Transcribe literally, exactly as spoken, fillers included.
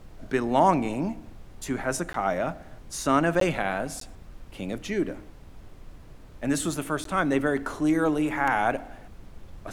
belonging to Hezekiah, son of Ahaz, king of Judah. And this was the first time they very clearly had a